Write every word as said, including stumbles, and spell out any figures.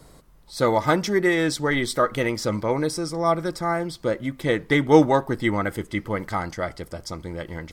So one hundred is where you start getting some bonuses a lot of the times, but you can they will work with you on a fifty-point contract if that's something that you're interested